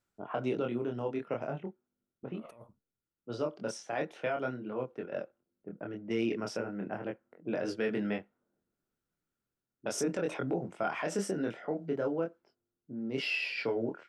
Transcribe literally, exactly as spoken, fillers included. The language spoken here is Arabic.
حد يقدر يقول إن هو بيكره أهله؟ ما فيش. اه. بالضبط، بس ساعات فعلًا اللي هو بتبقى بتبقى متضايق مثلًا من أهلك لأسبابٍ ما، بس أنت بتحبهم، فحاسس إن الحب دوّة مش شعور،